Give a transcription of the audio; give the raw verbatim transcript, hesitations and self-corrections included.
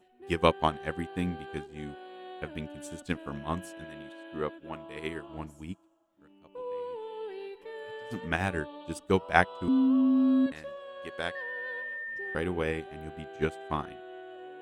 give up on everything because you have been consistent for months and then you screw up one day or one week or a couple days. It doesn't matter. Just go back to it and get back right away and you'll be just fine.